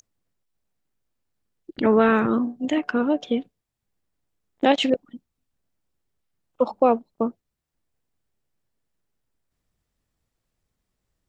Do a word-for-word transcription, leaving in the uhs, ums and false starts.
Waouh, d'accord, ok. Là, tu veux... Pourquoi, pourquoi?